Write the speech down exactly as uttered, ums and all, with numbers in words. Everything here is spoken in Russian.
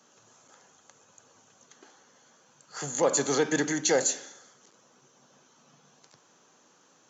Хватит уже переключать!